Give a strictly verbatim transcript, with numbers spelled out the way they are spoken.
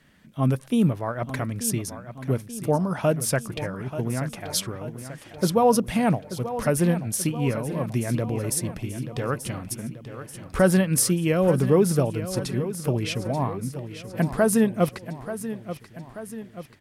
On the theme of our upcoming season, with former H U D Secretary Julian Castro, as well as a panel with President and C E O of the N double A C P, Derek Johnson, President and C E O of the Roosevelt Institute, Felicia Wong, and President of